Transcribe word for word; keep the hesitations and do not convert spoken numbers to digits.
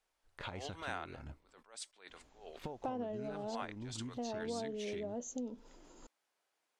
Kejserklæderne. For at komme videre skal vi nu lytte til